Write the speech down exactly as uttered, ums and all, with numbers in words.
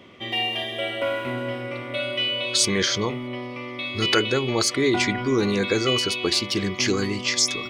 Смешно, но тогда в Москве я чуть было не оказался спасителем человечества.